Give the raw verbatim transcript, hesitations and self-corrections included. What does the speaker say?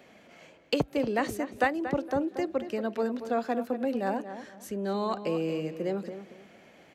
Este enlace es tan importante porque no podemos trabajar en forma aislada, sino eh, tenemos que